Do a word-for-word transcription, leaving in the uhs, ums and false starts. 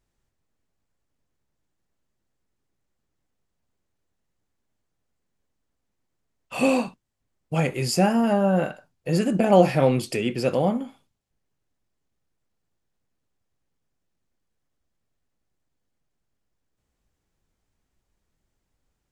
Wait, is that is it the Battle of Helm's Deep? Is that the one?